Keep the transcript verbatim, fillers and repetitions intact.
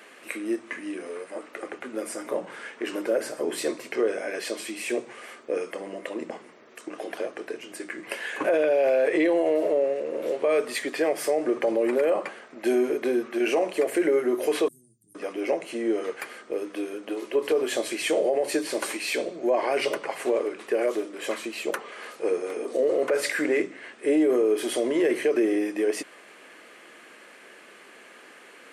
particulier depuis euh, un peu plus de vingt-cinq ans, et je m'intéresse aussi un petit peu à, à la science-fiction euh, dans mon temps libre, ou le contraire peut-être, je ne sais plus. Euh, et on, on, on va discuter ensemble pendant une heure de, de, de gens qui ont fait le, le crossover, c'est-à-dire de gens qui, euh, de, de, d'auteurs de science-fiction, romanciers de science-fiction, voire agents parfois euh, littéraires de, de science-fiction, euh, ont, ont basculé et euh, se sont mis à écrire des, des récits.